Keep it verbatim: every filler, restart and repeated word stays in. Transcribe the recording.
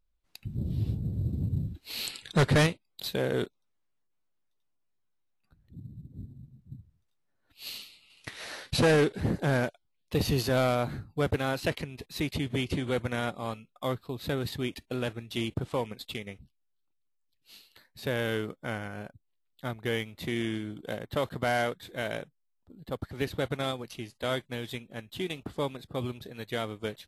Okay, so so uh, this is our webinar, second C two V two webinar on Oracle Server Suite eleven G performance tuning. So uh, I'm going to uh, talk about uh, the topic of this webinar, which is diagnosing and tuning performance problems in the Java Virtual